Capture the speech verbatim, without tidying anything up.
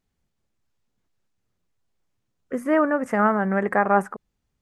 Es de uno que se llama Manuel Carrasco.